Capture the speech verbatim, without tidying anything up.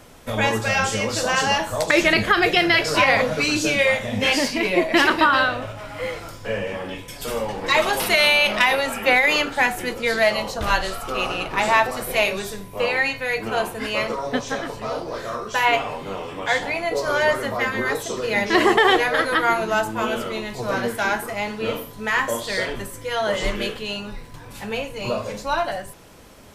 Impressed by all the enchiladas? Are you gonna come again next year? I will be here next year. I will say I was very impressed with your red enchiladas, Katie. I have to say it was very, very close in the end. But our green enchiladas is a family recipe. I mean, you can never go wrong with Las Palmas green enchilada sauce, and we've mastered the skill in making amazing enchiladas.